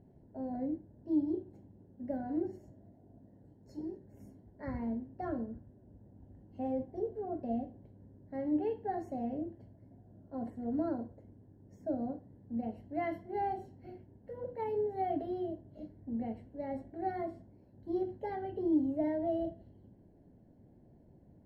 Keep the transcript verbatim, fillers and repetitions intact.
on teeth, gums, cheeks and tongue, helping protect one hundred percent of your mouth. So, brush, brush, brush, two times a day. Brush, brush, brush, keep cavities away.